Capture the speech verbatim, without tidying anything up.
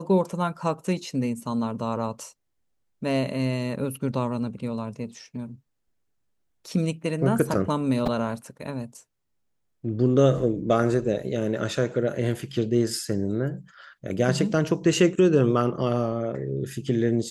ortadan kalktığı için de insanlar daha rahat ve e, özgür davranabiliyorlar diye düşünüyorum. Kimliklerinden Hakikaten. saklanmıyorlar artık. Evet. Bunda bence de yani aşağı yukarı en fikirdeyiz seninle. Ya Hı hı. gerçekten çok teşekkür ederim ben aa, fikirlerin